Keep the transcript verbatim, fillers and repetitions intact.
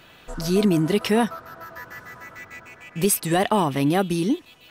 gir mindre kø. Hvis du er avhengig av bilen,